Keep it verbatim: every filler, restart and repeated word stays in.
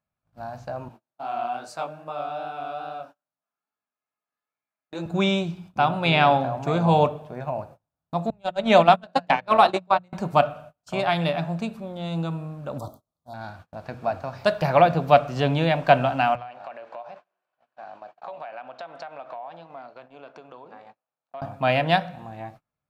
là sum uh, sum uh, đương quy, táo mèo, táo chuối mèo, hột, chuối hột. Nó cũng nó nhiều lắm, tất cả các loại liên quan đến thực vật. Chứ oh. anh lại anh không thích ngâm động vật. À, là thực vật thôi. Tất cả các loại thực vật thì dường như em cần loại nào là anh có đều có hết. À, không phải là một trăm phần trăm là có nhưng mà gần như là tương đối. Thôi, mời em nhé. Mời anh.